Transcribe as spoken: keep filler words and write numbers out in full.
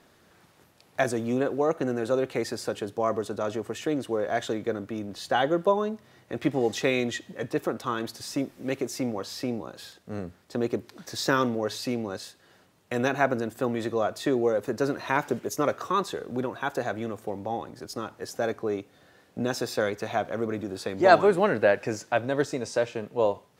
as a unit work, and then there's other cases such as Barber's Adagio for strings where it's actually going to be staggered bowing, and people will change at different times to see, make it seem more seamless, mm. to make it to sound more seamless. And that happens in film music a lot too, where if it doesn't have to, it's not a concert, we don't have to have uniform bowings. It's not aesthetically necessary to have everybody do the same bowing. Yeah, I've always wondered that, because I've never seen a session, well,